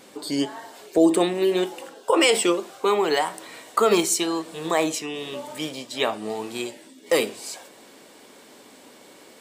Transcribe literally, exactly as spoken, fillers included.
Que faltou um minuto. Começou, vamos lá. Começou mais um vídeo de Among Us.